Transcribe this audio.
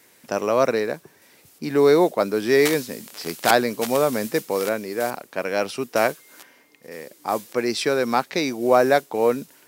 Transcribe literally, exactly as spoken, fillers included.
la barrera, y luego cuando lleguen, se, se instalen cómodamente, podrán ir a cargar su tag eh, a precio además que iguala con